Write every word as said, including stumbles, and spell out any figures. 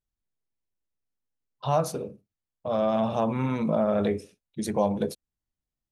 हाँ सर। अ, हम लाइक किसी कॉम्प्लेक्स